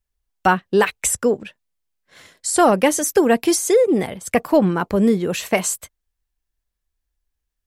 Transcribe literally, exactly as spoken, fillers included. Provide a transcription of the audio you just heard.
Klappa lackskor. Sagas stora kusiner ska komma på nyårsfest.